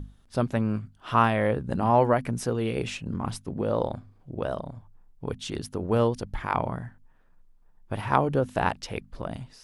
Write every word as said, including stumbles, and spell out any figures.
Something higher than all reconciliation must the will will, which is the will to power. But how doth that take place?